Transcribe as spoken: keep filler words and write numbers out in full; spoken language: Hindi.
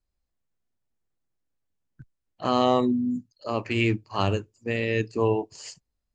अम, अभी भारत में जो